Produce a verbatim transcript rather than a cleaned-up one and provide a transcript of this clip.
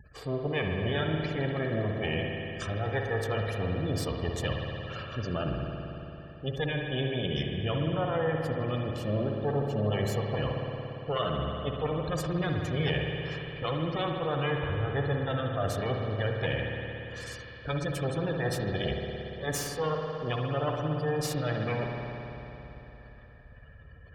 소금의 무리한 피해물의 경우에 강하게 대처할 필요는 있었겠죠. 하지만 이때는 이미 명나라의 기도는 기울도로 기울어 있었고요. 또한 이때로부터 삼 년 뒤에 병자불안을 당하게 된다는 사실을 공개할 때 당시 조선의 대신들이 애써 명나라 황제의 신하임을